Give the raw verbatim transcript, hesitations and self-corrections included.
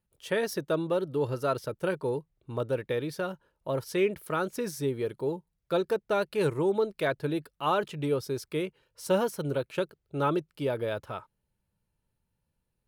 छः सितंबर दो हजार सत्रह को मदर टेरेसा और सेंट फ़्रांसिस ज़ेवियर को कलकत्ता के रोमन कैथोलिक आर्चडीओसीज़ के सह संरक्षक नामित किया गया था।